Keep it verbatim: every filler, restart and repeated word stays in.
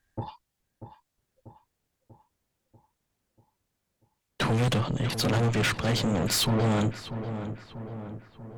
Tun wir doch nicht, solange wir sprechen und zuhören.